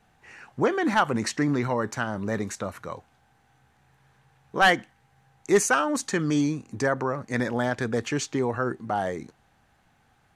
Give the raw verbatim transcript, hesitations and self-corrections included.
Women have an extremely hard time letting stuff go. Like, it sounds to me, Deborah, in Atlanta, that you're still hurt by